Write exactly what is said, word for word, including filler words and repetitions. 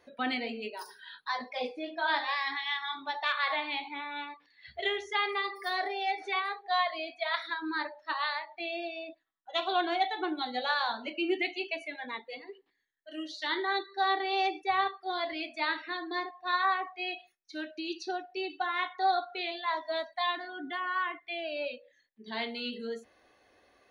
बने रहिएगा। और कैसे कह रहे हैं हम बता रहे हैं, रुसना करे जा करे जा हमार फाटे। देखो लो ये तो बनल जला, लेकिन देखिए कैसे बनाते हैं। रुसना करे जा करे जा हमार फाटे, छोटी छोटी बातों पे लगतारू डांटे, धनी हो